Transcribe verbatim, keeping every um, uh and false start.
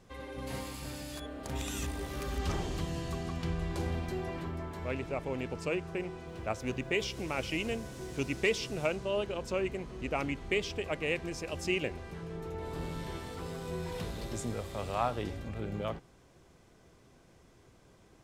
Weil ich davon überzeugt bin, dass wir die besten Maschinen für die besten Handwerker erzeugen, die damit beste Ergebnisse erzielen. Wir sind der Ferrari unter den Märkten.